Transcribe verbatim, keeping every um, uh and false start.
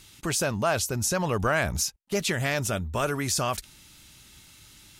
percent less than similar brands. Get your hands on buttery soft